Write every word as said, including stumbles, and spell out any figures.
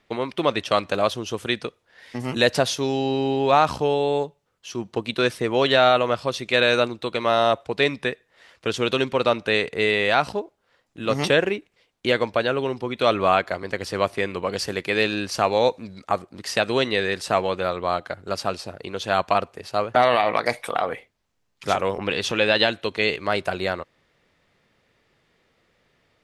como tú me has dicho antes, la base de un sofrito. Ujú. Le echas su ajo, su poquito de cebolla, a lo mejor si quieres darle un toque más potente. Pero sobre todo lo importante, eh, ajo, los Ujú. cherries y acompañarlo con un poquito de albahaca mientras que se va haciendo, para que se le quede el sabor, mm, a- se adueñe del sabor de la albahaca, la salsa, y no sea aparte, ¿sabes? Claro, la verdad que es clave. Claro, hombre, eso le da ya el toque más italiano.